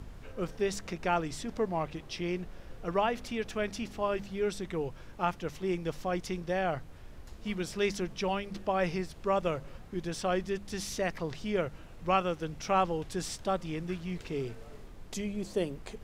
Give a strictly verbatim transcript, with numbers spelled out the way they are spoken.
of this Kigali supermarket chain arrived here twenty-five years ago after fleeing the fighting there. He was later joined by his brother, who decided to settle here rather than travel to study in the U K. Do you think